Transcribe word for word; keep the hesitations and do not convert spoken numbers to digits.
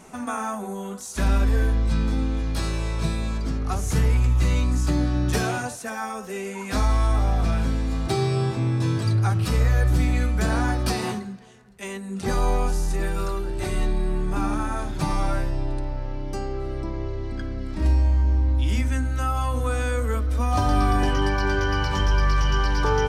I won't stutter. I'll say things just how they are. I cared for you back then, and you're still in my heart. Even though we're apart.